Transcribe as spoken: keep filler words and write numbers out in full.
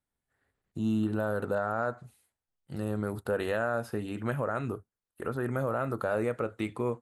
Y la verdad, eh, me gustaría seguir mejorando. Quiero seguir mejorando. Cada día practico